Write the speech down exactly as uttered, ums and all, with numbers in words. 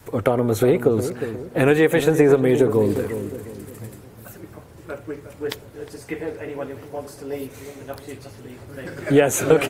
autonomous vehicles, energy efficiency is a major goal there. Just give anyone who wants to leave an opportunity to leave. Yes, okay.